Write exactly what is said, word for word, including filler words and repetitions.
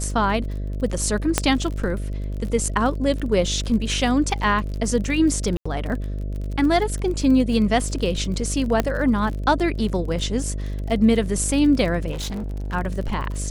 satisfied with the circumstantial proof that this outlived wish can be shown to act as a dream stimulator, and let us continue the investigation to see whether or not other evil wishes admit of the same derivation out of the past.